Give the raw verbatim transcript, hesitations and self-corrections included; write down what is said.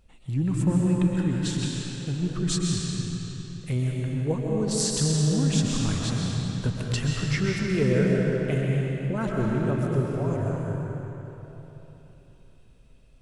uniformly decreased as we proceeded. And what was still more surprising, that the temperature of the air and latterly of the water